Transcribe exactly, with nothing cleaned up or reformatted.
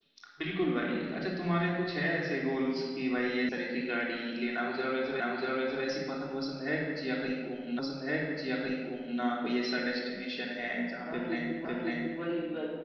बिल्कुल भाई। अच्छा तुम्हारे कुछ है ऐसे गोल्स कि भाई ये तरह की गाड़ी लेना कुछ, और वैसे और वैसे वैसी पसंद वसंद है कुछ, या कहीं घूमना पसंद है कुछ, या कहीं घूमना कोई ऐसा डेस्टिनेशन है जहाँ पे हाँ प्लान पे बिल्कुल प्लान बिल्कुल, वही